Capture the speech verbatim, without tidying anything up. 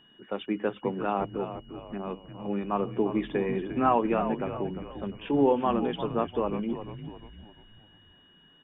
sa švýcarskom gátu. On je malo tu više znao ja nekako sam čuo malo nešto za to, ali nisam